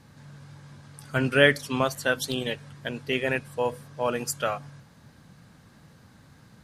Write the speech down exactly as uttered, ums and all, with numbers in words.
Hundreds must have seen it and taken it for falling star.